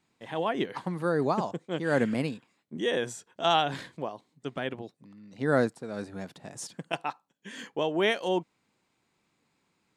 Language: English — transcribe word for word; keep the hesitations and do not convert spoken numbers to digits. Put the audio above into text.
How are you? I'm very well. Hero to many. Yes. Uh, well, debatable. Mm, heroes to those who have test. Well, we're all